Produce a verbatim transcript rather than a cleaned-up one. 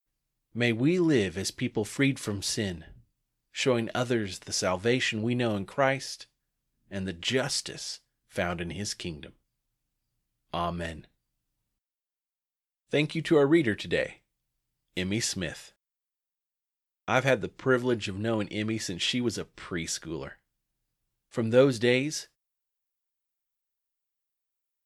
May we live as people freed from sin, showing others the salvation we know in Christ and the justice found in His kingdom. Amen. Thank you to our reader today, Emmy Smith. I've had the privilege of knowing Emmy since she was a preschooler. From those days,